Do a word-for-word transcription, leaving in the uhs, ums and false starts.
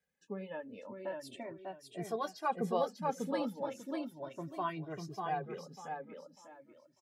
Great on you. Great That's on true. You. That's true. And so let's talk and about so let's talk the sleeve link, sleeve link from fine versus fine fabulous. Versus fabulous. Fabulous.